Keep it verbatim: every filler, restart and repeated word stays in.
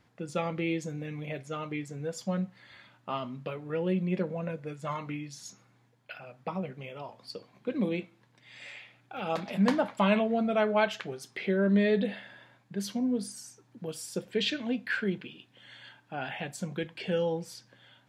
the zombies, and then we had zombies in this one. Um, but really, neither one of the zombies uh, bothered me at all. So, good movie. Um, and then the final one that I watched was Pyramid. This one was was sufficiently creepy. Uh, had some good kills.